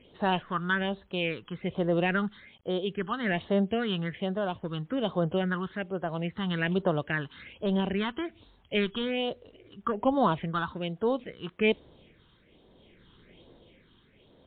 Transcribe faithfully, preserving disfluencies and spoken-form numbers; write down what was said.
esas jornadas que, que se celebraron eh, y que pone el acento y en el centro de la juventud, la juventud andaluza protagonista en el ámbito local. En Arriate, eh, ¿qué, ¿cómo hacen con la juventud? ¿Qué